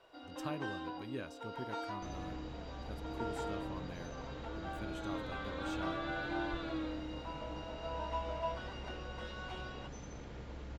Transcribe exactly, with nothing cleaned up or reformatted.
the title of it. But yes, go pick up Commandant. Got some cool stuff on there. And we finished off that double shot.